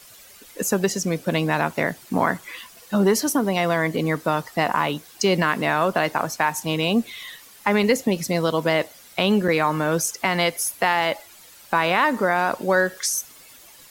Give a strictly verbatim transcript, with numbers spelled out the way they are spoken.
so this is me putting that out there more. Oh, this was something I learned in your book that I did not know, that I thought was fascinating. I mean, this makes me a little bit angry almost. And it's that Viagra works